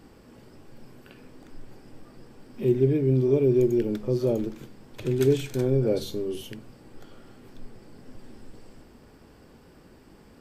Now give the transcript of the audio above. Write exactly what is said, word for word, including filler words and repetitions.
elli bir bin dolar ödeyebilirim. Pazarlık. elli beş bin ne dersiniz olsun?